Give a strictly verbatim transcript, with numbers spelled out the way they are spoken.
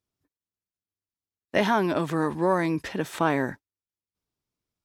They hung over a roaring pit of fire.